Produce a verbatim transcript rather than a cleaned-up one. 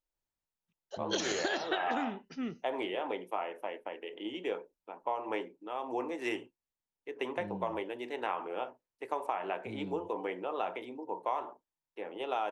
Có nghĩa là em nghĩ là mình phải phải phải để ý được là con mình nó muốn cái gì, cái tính cách của con Ừ. mình nó như thế nào nữa, chứ không phải là cái ý muốn Ừ. của mình nó là cái ý muốn của con. Kiểu như là